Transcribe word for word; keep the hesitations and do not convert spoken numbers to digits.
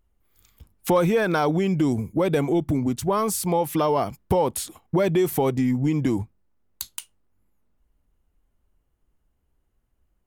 For here na window wey dem open with one small flower pot wey dey for the window.